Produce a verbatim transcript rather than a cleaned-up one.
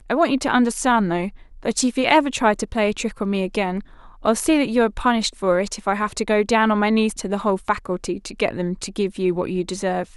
I want you to understand, though, that if you ever try to play a trick on me again, I'll see that you are punished for it if I have to go down on my knees to the whole faculty to get them to give you what you deserve.